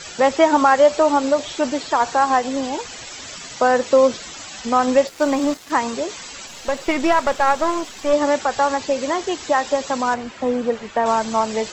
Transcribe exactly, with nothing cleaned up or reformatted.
वैसे हमारे तो हम लोग शुद्ध शाकाहारी हैं, पर तो नॉनवेज तो नहीं खाएंगे। बट फिर भी आप बता दो कि हमें पता होना चाहिए ना कि क्या क्या सामान सही मिलता है वहाँ नॉनवेज